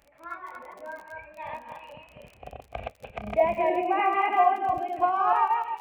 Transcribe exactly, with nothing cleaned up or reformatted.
Dad, can you buy my phone?